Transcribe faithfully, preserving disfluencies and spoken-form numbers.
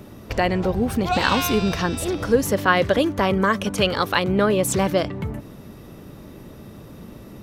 deinen Beruf nicht mehr ausüben kannst. Inclusify bringt dein Marketing auf ein neues Level.